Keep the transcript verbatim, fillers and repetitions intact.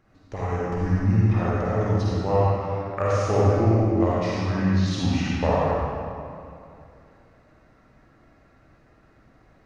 แต่ทีนี้ภายใต้คอนเซ็ปต์ว่า Affordable Luxury Sushi Bar